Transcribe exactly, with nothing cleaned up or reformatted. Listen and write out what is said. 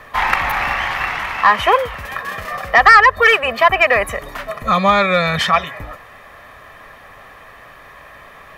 আসুন দাদা, আলাপ করেই দিন। সাথে কে রয়েছে? আমার শালি।